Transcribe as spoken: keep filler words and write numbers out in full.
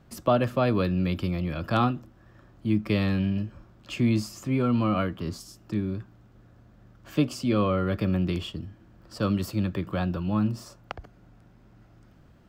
Spotify, when making a new account, you can choose three or more artists to fix your recommendation. So I'm just gonna pick random ones.